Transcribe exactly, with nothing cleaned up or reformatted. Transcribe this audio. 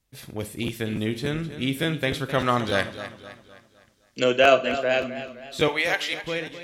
with Ethan Newton. Ethan, thanks for coming on today. No doubt. Thanks for having me. So we actually played